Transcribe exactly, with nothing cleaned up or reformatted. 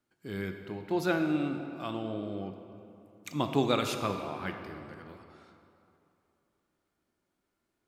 えー、と当然あの、まあ、唐辛子パウダーは入っているんだけど、